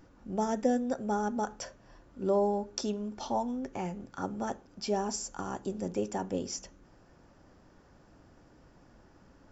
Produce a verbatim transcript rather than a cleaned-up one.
Mardan Mamat Low Kim Pong and Ahmad Jais are in the database